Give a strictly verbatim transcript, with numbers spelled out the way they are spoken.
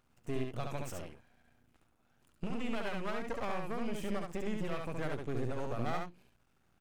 tu rencontres ça. Nous dit Madame White, avant M. Martelly d'y rencontrer avec le président Obama,